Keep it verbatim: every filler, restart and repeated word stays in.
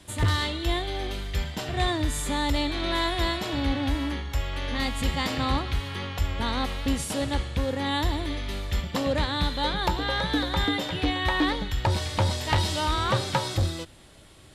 sayang rasa dan lara najikano tapi sunep pura pura bahagia kanggo